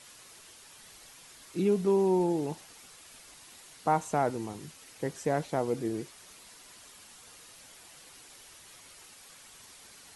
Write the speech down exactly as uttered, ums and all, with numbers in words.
E o do passado, mano? O que é que você achava dele?